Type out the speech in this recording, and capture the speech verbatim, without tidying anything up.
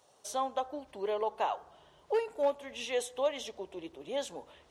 da cultura local. O encontro de gestores de cultura e turismo